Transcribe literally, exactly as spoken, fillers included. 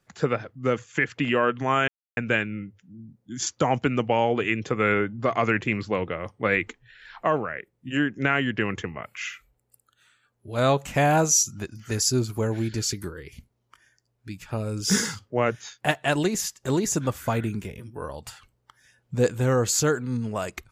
to the the fifty yard line and then stomping the ball into the, the other team's logo. Like, all right, you're now you're doing too much. Well, Kaz, th- this is where we disagree. Because what? At, at least, at least in the fighting game world, that there are certain like